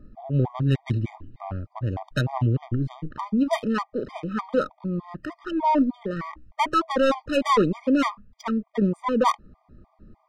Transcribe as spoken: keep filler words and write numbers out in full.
Một người tình có thể là tăng muốn nữ giới. Như vậy là cụ thể hàm lượng các hormone là testosterone thay đổi như thế nào trong từng giai đoạn.